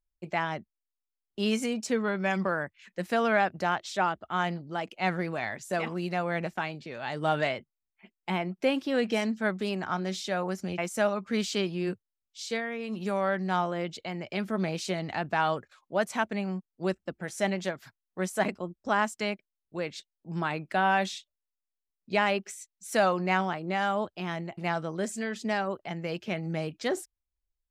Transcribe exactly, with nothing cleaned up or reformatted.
that easy to remember, the filler up dot shop on like everywhere. So yeah. we know where to find you. I love it. And thank you again for being on the show with me. I so appreciate you sharing your knowledge and information about what's happening with the percentage of recycled plastic, which, my gosh, yikes. So now I know, and now the listeners know, and they can make just